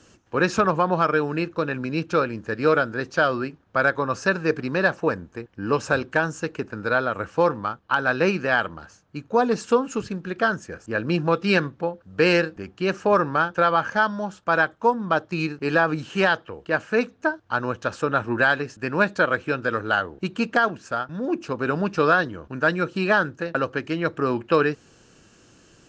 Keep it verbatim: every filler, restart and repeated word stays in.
Por eso nos vamos a reunir con el ministro del Interior, Andrés Chadwick, para conocer de primera fuente los alcances que tendrá la reforma a la ley de armas y cuáles son sus implicancias, y al mismo tiempo ver de qué forma trabajamos para combatir el abigeato que afecta a nuestras zonas rurales de nuestra región de los lagos y que causa mucho, pero mucho daño, un daño gigante a los pequeños productores